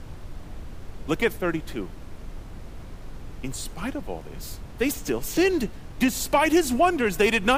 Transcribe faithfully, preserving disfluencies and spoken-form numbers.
Look at thirty-two. In spite of all this, they still sinned. Despite his wonders, they did not